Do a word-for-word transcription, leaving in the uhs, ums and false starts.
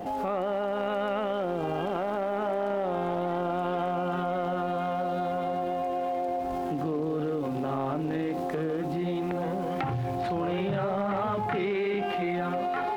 गुरु नानक जी ने सुनिया देखिया